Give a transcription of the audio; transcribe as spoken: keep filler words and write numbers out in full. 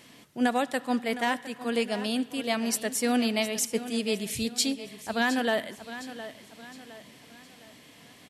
Una volta completati i collegamenti, le amministrazioni nei rispettivi edifici avranno la